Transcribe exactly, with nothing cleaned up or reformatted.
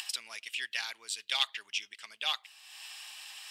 asked him, like, if your dad was a doctor, would you have become a doctor?